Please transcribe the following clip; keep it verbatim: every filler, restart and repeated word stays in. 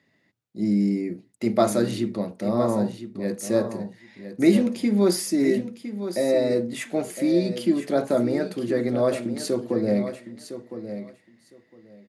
e tem passagens de plantão, e etcétera. Mesmo que você é, desconfie que o tratamento, o diagnóstico do seu colega